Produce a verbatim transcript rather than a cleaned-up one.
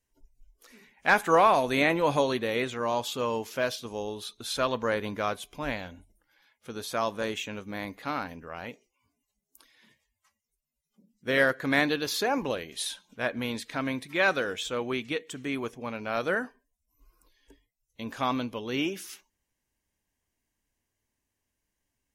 After all, the annual holy days are also festivals celebrating God's plan for the salvation of mankind, right? They're commanded assemblies. That means coming together. So we get to be with one another in common belief,